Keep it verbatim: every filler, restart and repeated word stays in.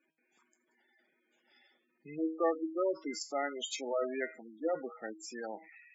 Ну когда ты станешь человеком, я бы хотел.